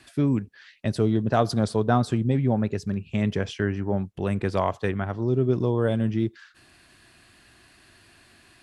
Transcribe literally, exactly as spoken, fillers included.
food. And so your metabolism is going to slow down. So you maybe you won't make as many hand gestures. You won't blink as often. You might have a little bit lower energy.